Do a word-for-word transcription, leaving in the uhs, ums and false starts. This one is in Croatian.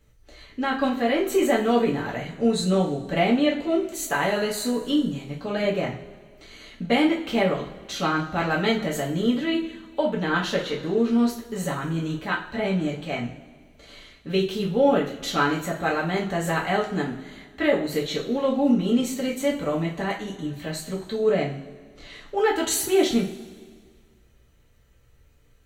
Na konferenciji za novinare uz novu premijerku stajale su i njene kolege. Ben Carroll, član parlamenta za Niedrie, obnašat će dužnost zamjenika premijerke. Vicky Ward, članica parlamenta za Eltham, preuzet će ulogu ministrice prometa i infrastrukture. Unatoč smiješnim